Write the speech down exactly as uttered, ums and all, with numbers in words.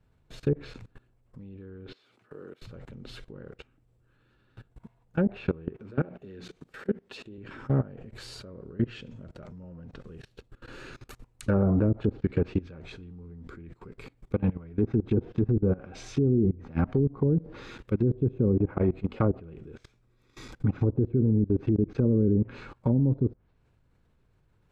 six meters per second squared. Actually, that is pretty high acceleration at that moment, at least. Um, that's just because he's actually moving pretty quick. But anyway, this is just this is a, a silly example, of course, but this just shows you how you can calculate this. I mean, what this really means is he's accelerating almost as